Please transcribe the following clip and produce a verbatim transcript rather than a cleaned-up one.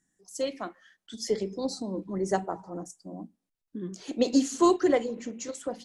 enfin, toutes ces réponses, on ne les a pas pour l'instant. Mmh. Mais il faut que l'agriculture soit